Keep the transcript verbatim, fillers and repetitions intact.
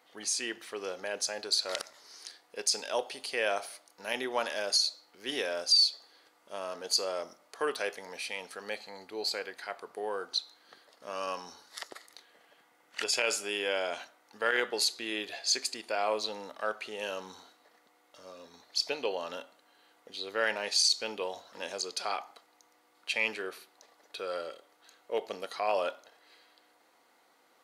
received for the Mad Scientist hut. It's an L P K F ninety-one S V S. Um, it's a prototyping machine for making dual-sided copper boards. Um, this has the uh, variable speed sixty thousand R P M um, spindle on it, which is a very nice spindle, and it has a top changer to open the collet.